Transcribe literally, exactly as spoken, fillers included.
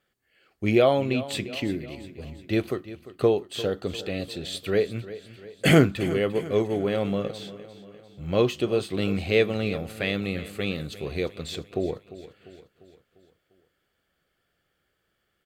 We all need security when difficult circumstances threaten to overwhelm us. Most of us lean heavily on family and friends for help and support.